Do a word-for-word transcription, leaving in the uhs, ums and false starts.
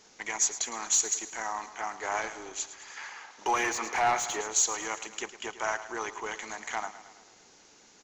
against a two hundred sixty pound pound guy who's blazing past you, so you have to get, get back really quick and then kind of